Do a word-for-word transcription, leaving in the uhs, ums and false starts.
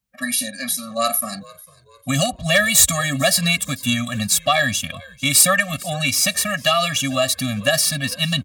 Appreciate it. It was a lot of fun. We hope Larry's story resonates with you and inspires you. He started with only six hundred dollars U S to invest in his inventory.